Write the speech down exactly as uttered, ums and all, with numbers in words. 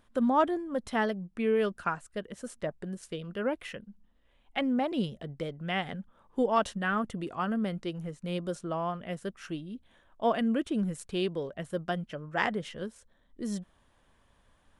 The modern metallic burial casket is a step in the same direction, and many a dead man who ought now to be ornamenting his neighbor's lawn as a tree or enriching his table as a bunch of radishes is